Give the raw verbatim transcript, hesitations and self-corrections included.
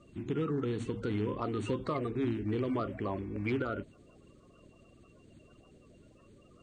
பிறருடைய சொத்தையோ அந்த சொத்தானது நிலமா இருக்கலாம், வீடா இருக்கலாம்,